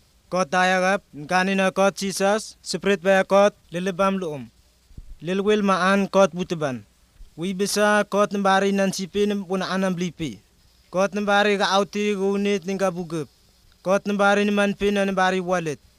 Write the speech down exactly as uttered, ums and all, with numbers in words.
ก็ตายครับการนี้นะก็จีซัสสเปรดไปก็เลลบามลุอมเลลเวลมาอันก็บุตบันวิบิซาก็นบารีนันซิเปนปุนอันบลีปีก็นบารีก็เอาตีกูเนตนิงกับบุกบก็นบารีนมันเป็นนันบารีวอลเล็ต